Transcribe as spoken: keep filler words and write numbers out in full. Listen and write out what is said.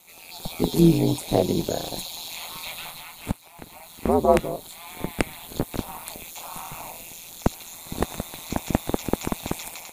The evening teddy bear. Robot.